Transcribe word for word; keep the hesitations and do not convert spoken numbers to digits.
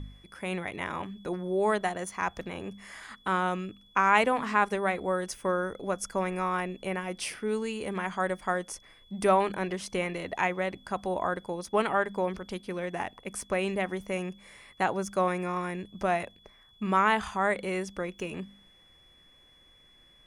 Ukraine right now, the war that is happening. Um, I don't have the right words for what's going on, and I truly, in my heart of hearts, don't understand it. I read a couple articles, one article in particular that explained everything that was going on, but my heart is breaking.